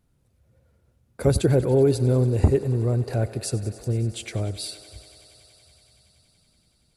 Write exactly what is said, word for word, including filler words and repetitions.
Custer had always known the hit-and-run tactics of the Plains tribes.